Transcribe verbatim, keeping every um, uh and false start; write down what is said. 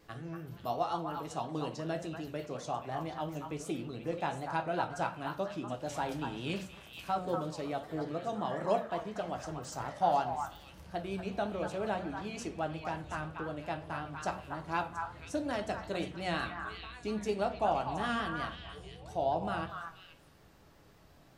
บอกว่าเอาเงินไป สองหมื่น ใช่ไหมจริงๆไปตรวจสอบแล้วเนี่ยเอาเงินไป สี่หมื่น ด้วยกันนะครับแล้วหลังจากนั้นก็ขี่มอเตอร์ไซค์หนีเข้าตัวเมืองชัยภูมิแล้วก็เหมารถไปที่จังหวัดสมุทรสาครคดีนี้ตำรวจใช้เวลาอยู่ยี่สิบวันในการตามตัวในการตามจับนะครับซึ่งนายจักริดเนี่ยจริงๆแล้วก่อนหน้าเนี่ยขอมา